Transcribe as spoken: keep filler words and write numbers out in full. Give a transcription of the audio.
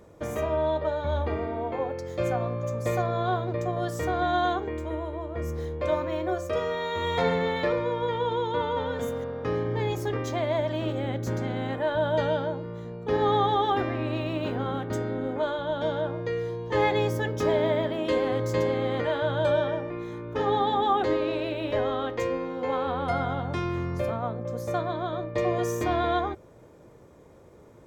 Sabaoth, Sanctus, Sanctus, Sanctus, Dominus Deus, pleni sunt celi et terra, gloria tua, pleni sunt celi et terra, gloria tua, Sanctus, Sanctus, Sanctus.